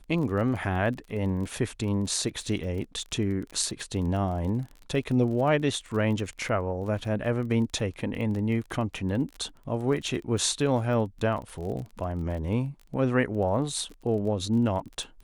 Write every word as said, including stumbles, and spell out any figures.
Ingram had, in fifteen sixty-eight to sixty-nine, taken the widest range of travel that had ever been taken in the new continent, of which it was still held doubtful by many whether it was or was not